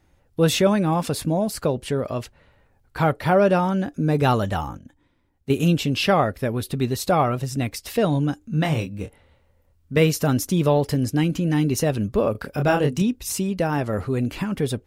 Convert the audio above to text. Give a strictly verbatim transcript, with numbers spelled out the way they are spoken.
was showing off a small sculpture of Carcharodon Megalodon, the ancient shark that was to be the star of his next film, Meg, based on Steve Alten's nineteen ninety-seven book about a deep-sea diver who encounters a